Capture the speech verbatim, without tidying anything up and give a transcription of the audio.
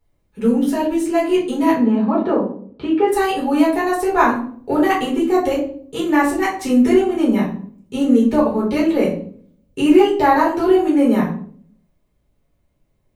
Room service ᱞᱟᱹᱜᱤᱫ ᱤᱧᱟᱹᱜ ᱱᱮᱦᱚᱨ ᱫᱚ ᱴᱷᱤᱠᱟᱹ ᱥᱟᱹᱦᱤᱡ ᱦᱩᱭ ᱟᱠᱟᱱᱟ ᱥᱮ ᱵᱟᱝ ᱚᱱᱟ ᱤᱫᱤ ᱠᱟᱛᱮ ᱤᱧ ᱱᱟᱥᱮᱱᱟᱜ ᱪᱤᱱᱛᱟᱹ ᱨᱮ ᱢᱤᱱᱟᱹᱧᱟ ᱾ ᱤᱧ ᱱᱤᱛᱚᱜ ᱦᱳᱴᱮᱞ ᱨᱮ ᱤᱨᱟᱹᱞ ᱴᱟᱲᱟᱝ ᱫᱷᱚᱨᱮ ᱢᱤᱱᱟᱹᱧᱟ ᱾